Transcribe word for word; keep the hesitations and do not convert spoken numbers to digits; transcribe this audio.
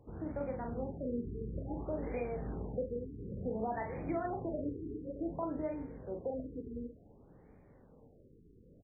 Siento que también se necesita de vacaciones, que también